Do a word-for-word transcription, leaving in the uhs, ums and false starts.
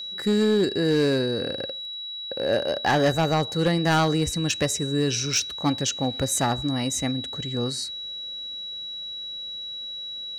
que uh, a, a dada altura ainda há ali assim uma espécie de ajuste de contas com o passado, não é? Isso é muito curioso.